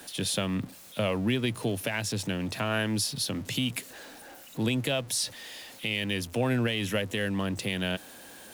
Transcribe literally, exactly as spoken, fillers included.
It's just some uh, really cool fastest known times, some peak link ups, and is born and raised right there in Montana.